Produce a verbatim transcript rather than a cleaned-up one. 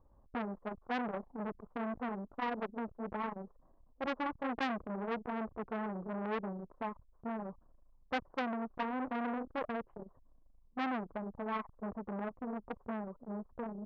And so slender, and at the same time clad with leafy boughs, it is often bent and laid down to the ground when laden with soft snow, thus forming fine ornamental arches, many of them to last into the melting of the snow in the spring.